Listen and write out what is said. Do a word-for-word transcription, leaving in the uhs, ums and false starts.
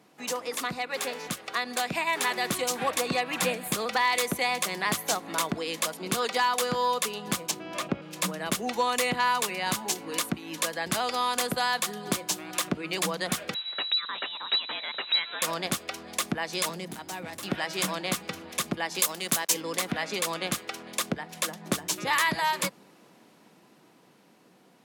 Freedom is my heritage, and the hand now that you hope that every day. Nobody said can I stop my way, cause me know Jah will open. When I move on the highway, I move with speed, cause I'm not gonna stop doing it. Bring the water on it, flash it on the paparazzi, flash it on it, flash it on the Babylon, flash it on it, flash, flash, flash. I love it.